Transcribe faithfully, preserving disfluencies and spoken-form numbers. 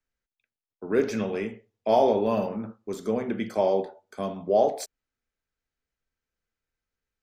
Originally, "All Alone" was going to be called "Come Waltz".